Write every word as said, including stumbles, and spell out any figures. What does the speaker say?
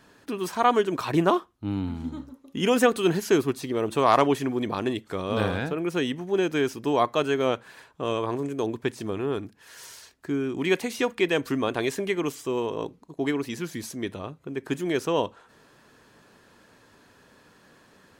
또 사람을 좀 가리나? 음. 이런 생각도 좀 했어요. 솔직히 말하면 저 알아보시는 분이 많으니까. 네. 저는 그래서 이 부분에 대해서도 아까 제가 어, 방송 중도 언급했지만은 그 우리가 택시업계에 대한 불만 당연히 승객으로서 고객으로서 있을 수 있습니다. 근데 그 중에서